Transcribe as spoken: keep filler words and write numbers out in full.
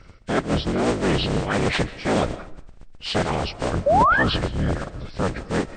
There was no reason why you should kill him, said Osborn in a positive manner of the third degree.